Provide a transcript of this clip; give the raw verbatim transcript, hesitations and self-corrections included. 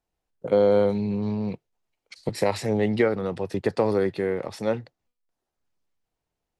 Euh, je crois que c'est Arsène Wenger, il en a porté quatorze avec euh, Arsenal.